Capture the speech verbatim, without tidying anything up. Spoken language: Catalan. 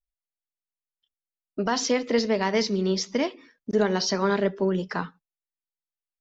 Va ser tres vegades ministre durant la Segona República.